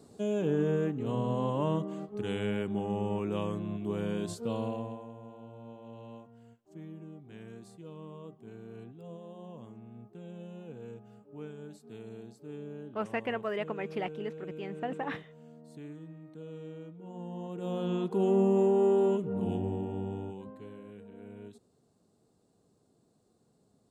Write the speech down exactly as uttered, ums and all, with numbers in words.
tremolando está, firme hacia adelante, huestes de o sea que no podría comer chilaquiles porque tienen salsa. Sin temor alguno.